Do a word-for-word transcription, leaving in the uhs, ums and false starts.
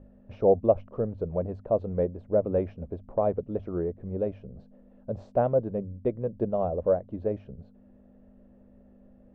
Shaw blushed crimson when his cousin made this revelation of his private literary accumulations, and stammered in indignant denial of her accusations.